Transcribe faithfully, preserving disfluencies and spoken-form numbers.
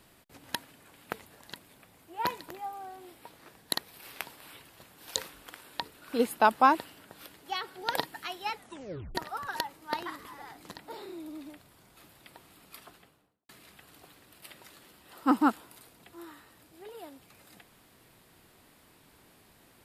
Я делаю. Листопад. Я хвост, а я ты. Ха-ха.